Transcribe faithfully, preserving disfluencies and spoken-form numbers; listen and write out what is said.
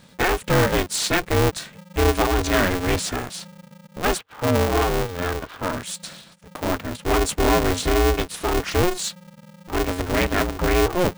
After its second involuntary recess, less prolonged than the first, the court has once more resumed its functions under the great evergreen oak.